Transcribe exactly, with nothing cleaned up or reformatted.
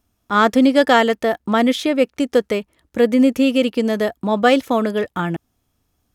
ആധുനികകാലത്ത് മനുഷ്യവ്യക്തിത്വത്തെ പ്രതിനിധീകരിക്കുന്നത് മൊബൈൽ ഫോണുകൾ ആണ്